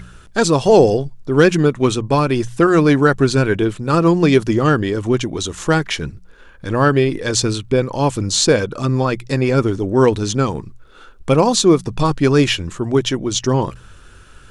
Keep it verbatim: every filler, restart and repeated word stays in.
As a whole, the regiment was a body thoroughly representative not only of the army of which it was a fraction, an army, as has been often said, unlike any other the world has known, but also of the population from which it was drawn.